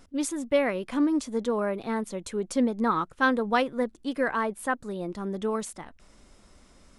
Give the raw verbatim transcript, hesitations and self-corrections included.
Missus Barry, coming to the door in answer to a timid knock, found a white-lipped, eager-eyed suppliant on the doorstep.